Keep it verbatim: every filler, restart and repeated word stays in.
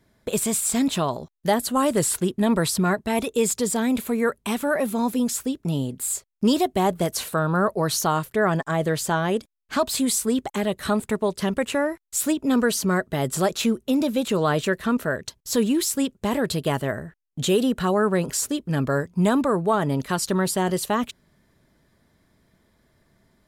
is essential. That's why the Sleep Number Smart Bed is designed for your ever-evolving sleep needs. Need a bed that's firmer or softer on either side? Helps you sleep at a comfortable temperature? Sleep Number Smart Beds let you individualize your comfort, so you sleep better together. J D Power ranks Sleep Number number one in customer satisfaction.